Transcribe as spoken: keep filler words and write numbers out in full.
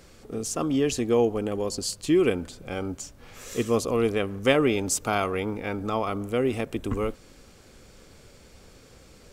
Uh, some years ago when I was a student, and it was already very inspiring, and now I'm very happy to work.